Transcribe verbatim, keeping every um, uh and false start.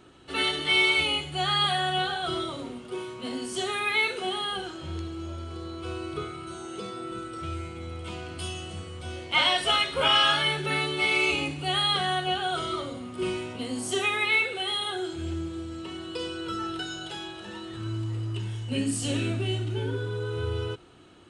Beneath that old Missouri moon, as I cry beneath that old Missouri moon, Missouri moon.